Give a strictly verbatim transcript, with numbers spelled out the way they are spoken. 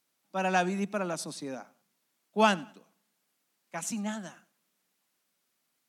para la vida y para la sociedad. ¿Cuánto? Casi nada.